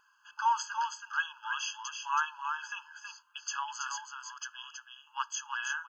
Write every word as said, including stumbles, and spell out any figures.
The constant brainwash into buying new things. It tells us what to be, what to wear,